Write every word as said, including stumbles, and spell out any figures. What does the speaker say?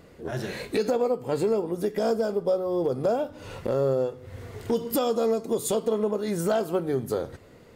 यताबाट फैसला हुनु चाहिँ कहाँ जानु पर्यो भन्दा उच्च अदालतको सत्र नम्बर इजलास भन्ने हुन्छ